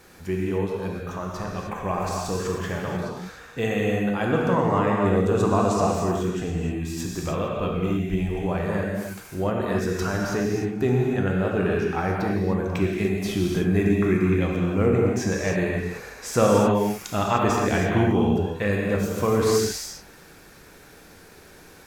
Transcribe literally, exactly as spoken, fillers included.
videos and content across social channels. And I looked online, you know, there's a lot of softwares you can use to develop, but me being who I am, one is a time-saving thing, and another is I didn't want to get into the nitty-gritty of learning to edit. So uh, obviously I Googled, and the first